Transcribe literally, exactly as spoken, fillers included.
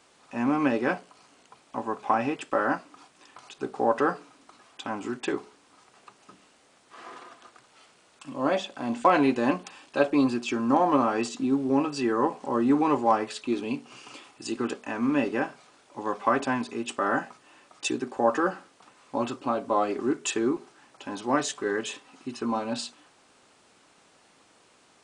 m omega over pi h bar to the quarter times root two. Alright, and finally then, that means it's your normalized u one of zero, or u one of y, excuse me, is equal to m omega over pi times h bar to the quarter multiplied by root two times y squared e to the minus